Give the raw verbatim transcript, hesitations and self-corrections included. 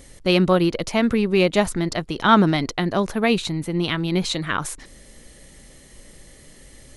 They embodied a temporary readjustment of the armament and alterations in the ammunition house.